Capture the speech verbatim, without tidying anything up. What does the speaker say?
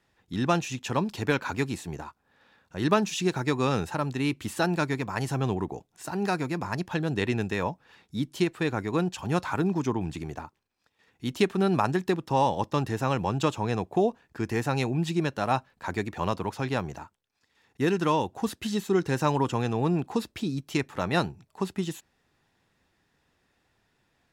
일반 주식처럼 개별 가격이 있습니다. 일반 주식의 가격은 사람들이 비싼 가격에 많이 사면 오르고 싼 가격에 많이 팔면 내리는데요. 이티에프의 가격은 전혀 다른 구조로 움직입니다. 이티에프는 만들 때부터 어떤 대상을 먼저 정해놓고 그 대상의 움직임에 따라 가격이 변하도록 설계합니다. 예를 들어 코스피 지수를 대상으로 정해놓은 코스피 이티에프라면 코스피 지수